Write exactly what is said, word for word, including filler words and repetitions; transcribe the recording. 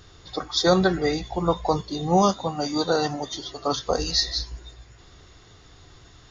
La construcción del vehículo continúa con la ayuda de muchos otros países.